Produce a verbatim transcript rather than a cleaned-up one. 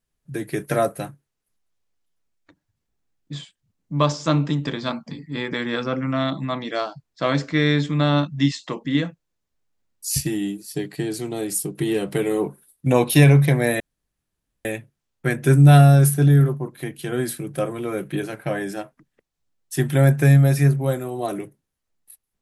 ¿De qué trata? Es bastante interesante. Eh, deberías darle una, una mirada. ¿Sabes qué es una distopía? Sí, sé que es una distopía, pero no quiero que me cuentes nada de este libro porque quiero disfrutármelo de pies a cabeza. Simplemente dime si es bueno o malo.